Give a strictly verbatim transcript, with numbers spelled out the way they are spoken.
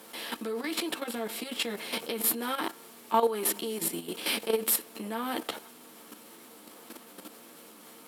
But reaching towards our future, it's not always easy. It's not